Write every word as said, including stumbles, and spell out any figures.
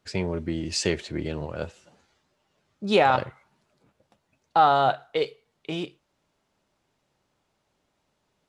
vaccine would be safe to begin with. Yeah. Like, uh, it, it,